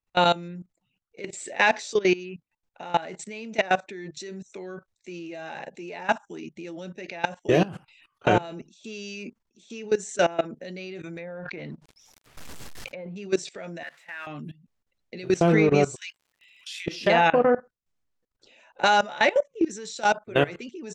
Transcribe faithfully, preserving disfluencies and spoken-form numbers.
Um, it's actually uh, it's named after Jim Thorpe, the uh, the athlete, the Olympic athlete. Yeah. Okay. Um, he he was um, a Native American, and he was from that town, and it was previously. Was she a shot putter? Um, I don't think he was a shot putter. No. I think he was